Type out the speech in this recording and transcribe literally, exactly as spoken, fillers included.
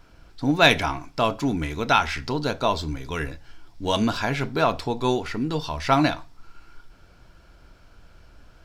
从外长到驻美国大使都在告诉美国人，我们还是不要脱钩，什么都好商量。